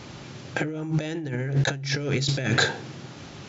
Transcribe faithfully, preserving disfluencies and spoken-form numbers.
Around banner, control is back.